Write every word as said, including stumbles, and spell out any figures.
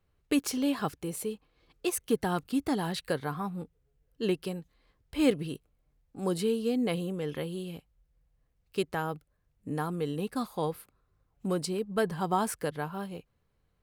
پچھلے ہفتے سے اس کتاب کی تلاش کر رہا ہوں لیکن پھر بھی مجھے یہ نہیں مل رہی ہے۔ کتاب نہ ملنے کا خوف مجھے بدحواس کر رہا ہے۔